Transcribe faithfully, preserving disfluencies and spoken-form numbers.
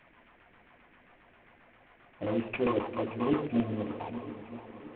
А еще раз подбрось мне